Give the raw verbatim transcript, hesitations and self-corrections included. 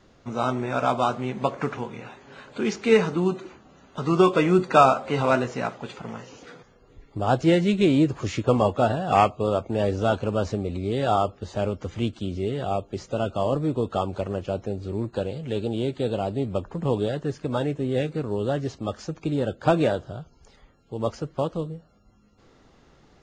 रमजान में और अब आदमी बकटुट हो गया है, तो इसके हदूद हदूदो कयूद का के हवाले से आप कुछ फरमाएं। बात यह है जी कि ईद खुशी का मौका है, आप अपने अज़ा अक़रबा से मिलिए, आप सैर व तफरीह कीजिए, आप इस तरह का और भी कोई काम करना चाहते हैं जरूर करें, लेकिन ये कि अगर आदमी बकटुट हो गया है तो इसके मानी तो यह है कि रोजा जिस मकसद के लिए रखा गया था वो मकसद फौत हो गया।